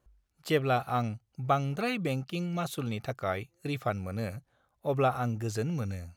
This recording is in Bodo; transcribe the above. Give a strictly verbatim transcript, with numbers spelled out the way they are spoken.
जेब्ला आं बांद्राय बेंकिं मासुलनि थाखाय रिफान्ड मोनो अब्ला आं गोजोन मोनो।